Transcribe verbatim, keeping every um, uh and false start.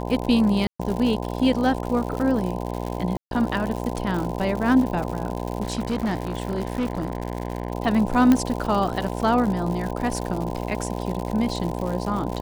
It being the end of the week, he had left work early, and had come out of the town by a roundabout route, which he did not usually frequent, having promised to call at a flour mill near Crescombe to execute a commission for his aunt.